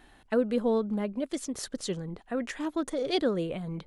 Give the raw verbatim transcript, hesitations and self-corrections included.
I would behold magnificent Switzerland. I would travel to Italy and